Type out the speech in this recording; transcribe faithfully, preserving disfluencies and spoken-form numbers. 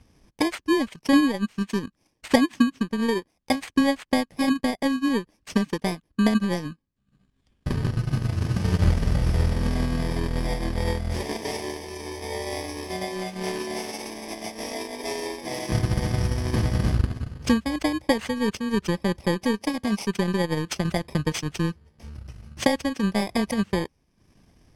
S B S 真人集锦，详情请登录 S B S dot com dot A U 前斜杠 Mandarin。警方将特斯入侵日结合投掷炸弹事件列为存在可能的时机。社村警报二政府